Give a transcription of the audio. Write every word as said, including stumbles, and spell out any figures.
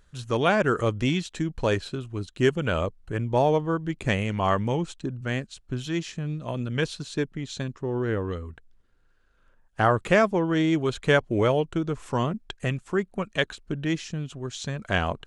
The latter of these two places was given up, and Bolivar became our most advanced position on the Mississippi Central Railroad. Our cavalry was kept well to the front, and frequent expeditions were sent out